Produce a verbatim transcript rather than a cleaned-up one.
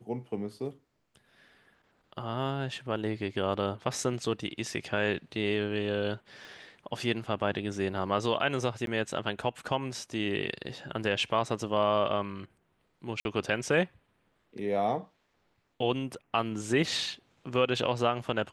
Grundprämisse. Ah, ich überlege gerade, was sind so die Isekai, die wir auf jeden Fall beide gesehen haben? Also eine Sache, die mir jetzt einfach in den Kopf kommt, die ich, an der ich Spaß hatte, war ähm, Mushoku Tensei. Ja. Und an sich würde ich auch sagen, von der